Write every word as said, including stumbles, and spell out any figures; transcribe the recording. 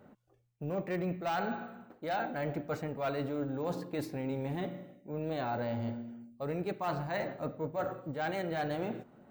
no trading plan या नब्बे percent वाले जो लॉस के श्रेणी में हैं उनमें आ रहे हैं और इनके पास है और प्रॉपर जाने अनजाने में